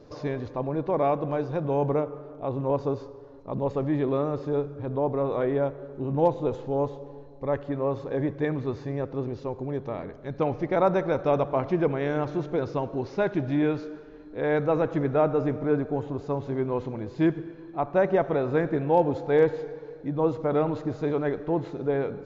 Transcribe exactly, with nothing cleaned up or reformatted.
paciente está monitorado, mas redobra as nossas, a nossa vigilância, redobra aí a, os nossos esforços para que nós evitemos assim a transmissão comunitária. Então, ficará decretada a partir de amanhã a suspensão por sete dias é, das atividades das empresas de construção civil no nosso município, até que apresentem novos testes, e nós esperamos que sejam todos